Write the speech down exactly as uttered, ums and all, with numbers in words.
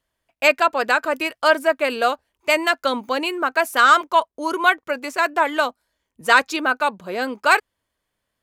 एका पदाखातीर अर्ज केल्लो तेन्ना कंपनीन म्हाका सामको उर्मट प्रतिसाद धाडलो जाची म्हाका भयंकर